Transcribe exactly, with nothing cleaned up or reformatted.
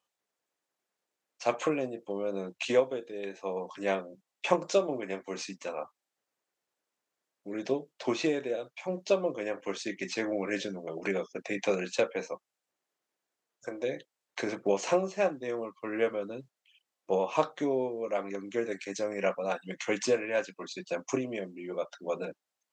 자플래닛 보면은 기업에 대해서 그냥 평점은 그냥 볼 수 있잖아. 우리도 도시에 대한 평점은 그냥 볼 수 있게 제공을 해 주는 거야, 우리가 그 데이터를 취합해서. 근데 그 뭐 상세한 내용을 보려면은 뭐 학교랑 연결된 계정이라거나 아니면 결제를 해야지 볼 수 있잖아, 프리미엄 리뷰 같은 거는.